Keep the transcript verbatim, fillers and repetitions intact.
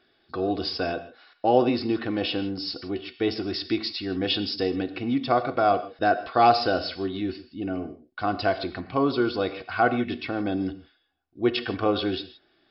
goal to set, all these new commissions, which basically speaks to your mission statement. Can you talk about that process where you, you know, contacting composers? Like, how do you determine which composers